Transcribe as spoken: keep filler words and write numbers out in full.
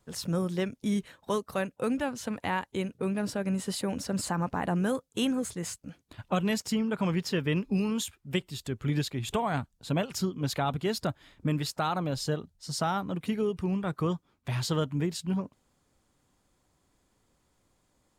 medlem i Rød Grøn Ungdom, som er en ungdomsorganisation, som samarbejder med Enhedslisten. Og den næste time, der kommer vi til at vende ugens vigtigste politiske historier, som altid med skarpe gæster, men vi starter med os selv. Så Sara, når du kigger ud på ugen, der er gået, hvad har så været den vigtigste nyhed?